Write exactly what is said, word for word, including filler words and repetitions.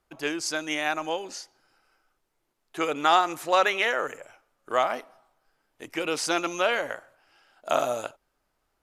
to send the animals to a non-flooding area, right? It could have sent them there. Uh,